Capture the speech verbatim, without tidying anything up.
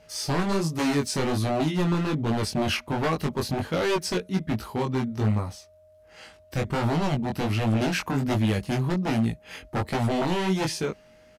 Соня, здається, розуміє мене, бо насмішкувато посміхається і підходить до нас. Ти повинен бути вже в ліжку в дев'ятій годині, поки вмиєшся.